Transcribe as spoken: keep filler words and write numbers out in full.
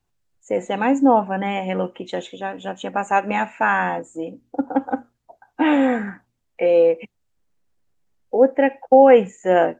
Você, você é mais nova, né, Hello Kitty? Acho que já, já tinha passado minha fase. É, outra coisa